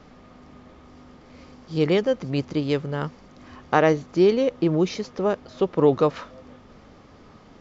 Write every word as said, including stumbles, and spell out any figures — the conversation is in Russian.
Елена Дмитриевна о разделе имущества супругов.